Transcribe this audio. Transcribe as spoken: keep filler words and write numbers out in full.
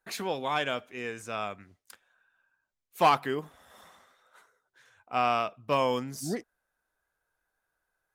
actual lineup is um, Facu, uh, Bones. Re-